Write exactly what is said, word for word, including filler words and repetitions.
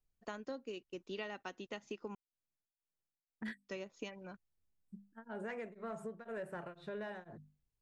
tanto que, que tira la patita así como estoy haciendo. Ah, o sea que tipo súper desarrolló la,